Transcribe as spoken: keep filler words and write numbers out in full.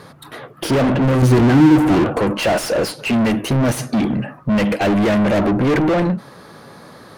Kiam Novzelanda falko ĉasas, ĝi ne timas iun, nek aliajn rabobirdojn?